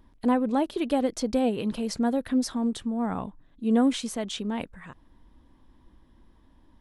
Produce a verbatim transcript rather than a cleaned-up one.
And I would like you to get it today in case Mother comes home tomorrow. You know she said she might, perhaps.